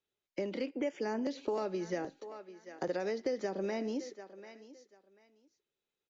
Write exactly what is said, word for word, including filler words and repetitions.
Enric de Flandes fou avisat, a través dels armenis,